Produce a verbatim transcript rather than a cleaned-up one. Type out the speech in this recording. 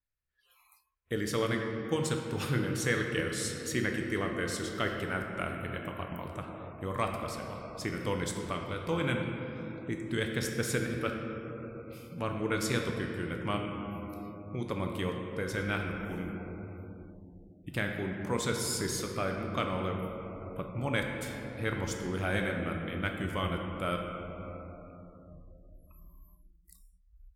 Eli sellainen konseptuaalinen selkeys siinäkin tilanteessa, jos kaikki näyttää hyvin epävarmalta, niin on ratkaiseva. Siinä onnistutaanko. Ja toinen liittyy ehkä sitten sen epävarmuuden sietokykyyn, että mä oon muutamankin otteeseen nähnyt, kun ikään kuin prosessissa tai mukana olevat monet hermostuu yhä enemmän, niin näkyy vaan, että